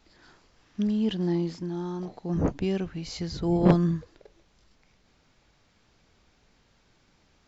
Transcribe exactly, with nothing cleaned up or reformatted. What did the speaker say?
Мир наизнанку, первый сезон.